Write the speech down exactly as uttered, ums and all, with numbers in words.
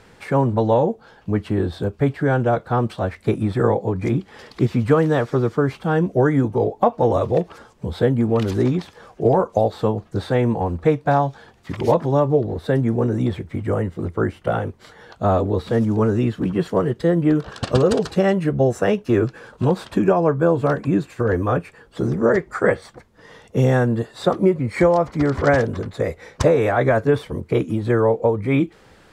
shown below, which is uh, patreon.com slash KE0OG. If you join that for the first time, or you go up a level, we'll send you one of these, or also the same on PayPal. If you go up a level, we'll send you one of these. If you join for the first time, uh, we'll send you one of these. We just want to send you a little tangible thank you. Most two dollar bills aren't used very much, so they're very crisp. And something you can show off to your friends and say, hey, I got this from K E zero O G.